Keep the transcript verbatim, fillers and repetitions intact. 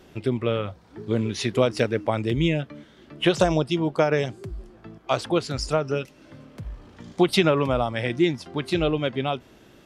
întâmplă în situația de pandemie și ăsta e motivul care a scos în stradă puțină lume la Mehedinți, puțină lume prin alt